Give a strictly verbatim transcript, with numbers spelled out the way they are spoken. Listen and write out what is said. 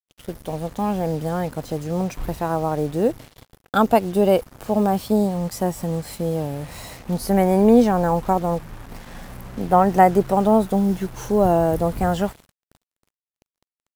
parce que de temps en temps j'aime bien, et quand il y a du monde je préfère avoir les deux. Un pack de lait pour ma fille, donc ça ça nous fait euh, une semaine et demie. J'en ai encore dans, dans la dépendance, donc du coup euh, dans quinze jours